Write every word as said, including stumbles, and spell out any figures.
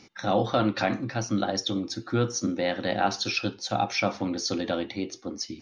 Rauchern Krankenkassenleistungen zu kürzen, wäre der erste Schritt zur Abschaffung des Solidaritätsprinzips.